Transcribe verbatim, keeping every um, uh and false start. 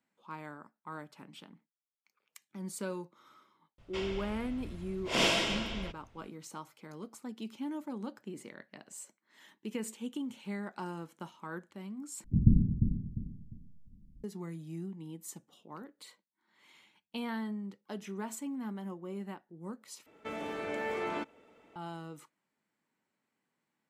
require our attention. And so when you are thinking about what your self-care looks like, you can't overlook these areas, because taking care of the hard things is where you need support, and addressing them in a way that works of